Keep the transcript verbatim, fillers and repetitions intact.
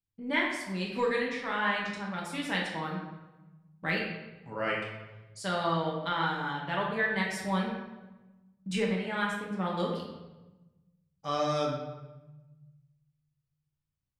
Next week, we're gonna try to talk about Suicide Squad, right? So, uh, that'll be our next one. Do you have any last things about Loki?